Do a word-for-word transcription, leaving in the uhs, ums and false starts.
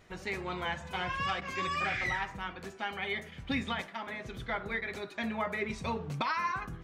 I'm gonna say it one last time. She's probably gonna cut out the last time, but this time right here, please like, comment, and subscribe. We're gonna go tend to our baby, so bye!